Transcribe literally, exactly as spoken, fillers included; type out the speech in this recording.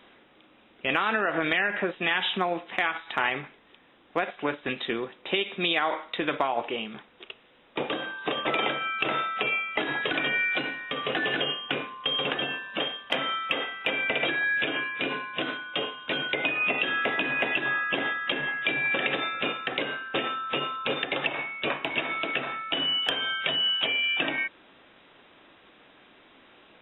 In honor of America's national pastime, let's listen to Take Me Out to the Ball Game.